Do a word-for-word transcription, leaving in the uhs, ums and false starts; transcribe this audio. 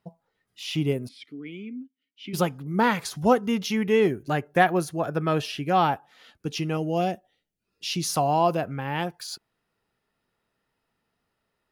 She didn't scream. She was like, Max, what did you do? Like, that was what the most she got. But you know what? She saw that Max